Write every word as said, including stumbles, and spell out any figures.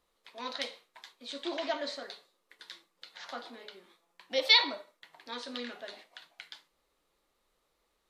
Rentrez. Et surtout, regarde le sol. Je crois qu'il m'a vu. Mais ferme. Non, c'est moi, il m'a pas vu.